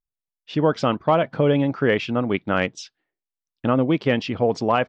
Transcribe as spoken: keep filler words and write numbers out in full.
She works on product coding and creation on weeknights, and on the weekend she holds live